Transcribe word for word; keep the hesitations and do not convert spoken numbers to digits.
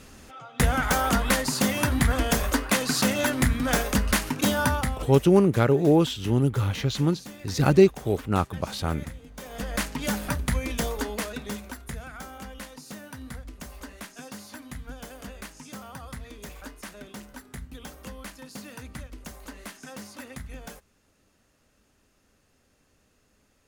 کھوژوُن گرٕ اوس زوٗنہٕ گاشس منز زیادٕے خوفناک باسان۔